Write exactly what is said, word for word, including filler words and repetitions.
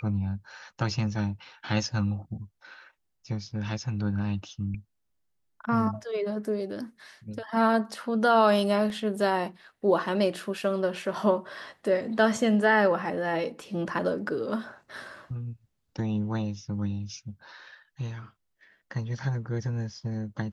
多年，到现在还是很火，就是还是很多人爱听。啊，嗯，对的，对的，对，就他出道应该是在我还没出生的时候，对，到现在我还在听他的歌。嗯，对，我也是，我也是。哎呀，感觉他的歌真的是百